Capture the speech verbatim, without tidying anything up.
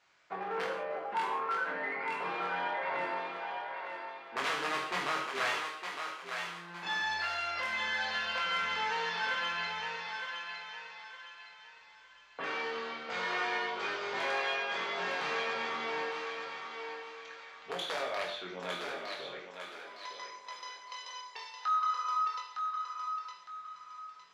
Bonsoir à ce journal de la soirée.